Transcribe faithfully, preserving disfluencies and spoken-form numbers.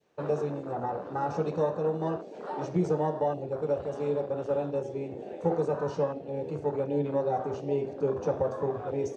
rendezvényen második alkalommal, és bízom abban, hogy a következő években ez a rendezvény fokozatosan ki fogja nőni magát, és még több csapat fog részt